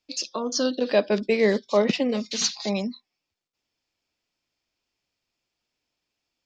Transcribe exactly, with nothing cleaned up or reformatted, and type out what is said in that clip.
It also took up a bigger portion of the screen.